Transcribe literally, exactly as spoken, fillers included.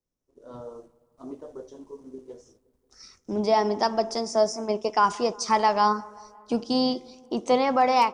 अमिताभ बच्चन को मिली कैसे? मुझे अमिताभ बच्चन सर से मिलके काफी अच्छा लगा, क्योंकि इतने बड़े